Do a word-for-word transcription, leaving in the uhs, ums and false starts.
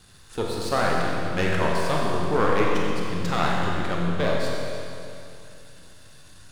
So society may cause some of the poorer agents in time to become the best.